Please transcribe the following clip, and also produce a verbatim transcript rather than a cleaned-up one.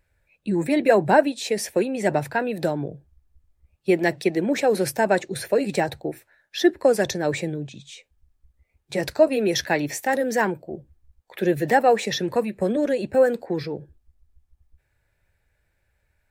i uwielbiał bawić się swoimi zabawkami w domu. Jednak kiedy musiał zostawać u swoich dziadków, szybko zaczynał się nudzić. Dziadkowie mieszkali w starym zamku, który wydawał się Szymkowi ponury i pełen kurzu.